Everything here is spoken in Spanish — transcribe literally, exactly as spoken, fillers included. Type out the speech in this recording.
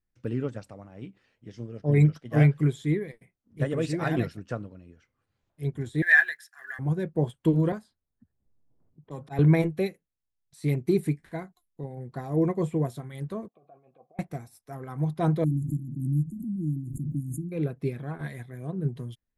peligros ya estaban ahí y es uno de los peligros que ya, inclusive, ya lleváis inclusive, años Alex, luchando con ellos. Inclusive, Alex, hablamos de posturas totalmente científicas, con cada uno con su basamento totalmente opuestas. Hablamos tanto de que la Tierra es redonda, entonces